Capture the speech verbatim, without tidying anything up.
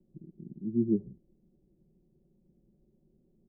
viver.